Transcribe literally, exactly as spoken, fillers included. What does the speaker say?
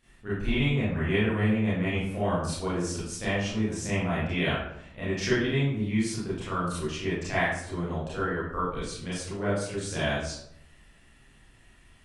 repeating and reiterating in many forms what is substantially the same idea, and attributing the use of the terms which he attacks to an ulterior purpose, Mister Webster says,